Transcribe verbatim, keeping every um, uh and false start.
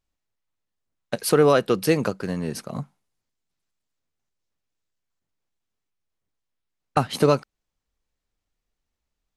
えそれは、えっと、全学年でですか？あ、一学、